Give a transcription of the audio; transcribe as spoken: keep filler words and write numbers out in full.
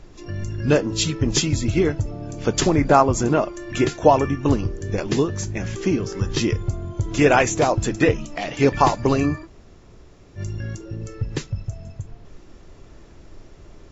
Nothing cheap and cheesy here. For twenty dollars and up, get quality bling that looks and feels legit. Get iced out today at Hip Hop Bling.